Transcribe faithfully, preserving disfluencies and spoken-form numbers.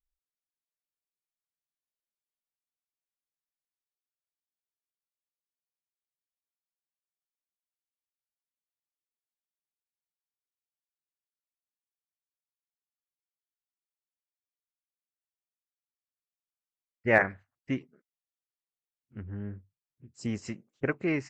Ya, sí, ujú. Sí, sí, creo que